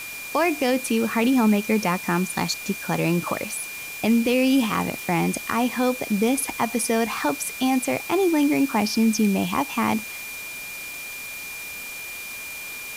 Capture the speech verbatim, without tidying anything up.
Or go to hardy homemaker dot com slash decluttering course. And there you have it, friends. I hope this episode helps answer any lingering questions you may have had